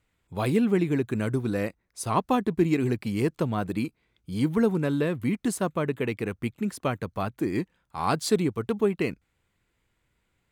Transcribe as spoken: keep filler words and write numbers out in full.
வயல்வெளிகளுக்கு நடுவுல சாப்பாட்டு பிரியர்களுக்கு ஏத்த மாதிரி இவ்வளவு நல்ல வீட்டு சாப்பாடு கிடைக்கிற பிக்னிக் ஸ்பாட்ட பாத்து ஆச்சரியப்பட்டு போயிட்டேன்.